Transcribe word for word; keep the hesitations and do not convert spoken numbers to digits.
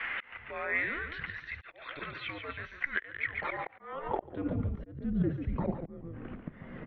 Bald ist die Tochter des Journalisten Andrew Cuomo auf dem Konzert in Leslie Cohen.